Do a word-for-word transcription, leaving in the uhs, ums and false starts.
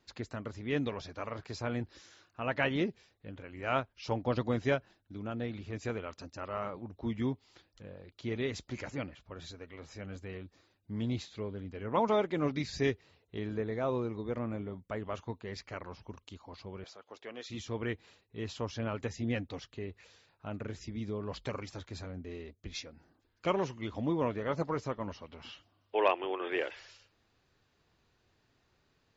que están recibiendo, los etarras que salen a la calle, en realidad son consecuencia de una negligencia de la Ertzaintza. Urkullu eh, quiere explicaciones por esas declaraciones del ministro del Interior. Vamos a ver qué nos dice el delegado del Gobierno en el País Vasco, que es Carlos Urquijo, sobre estas cuestiones y sobre esos enaltecimientos que han recibido los terroristas que salen de prisión. Carlos Urquijo, muy buenos días. Gracias por estar con nosotros. Hola, muy buenos días.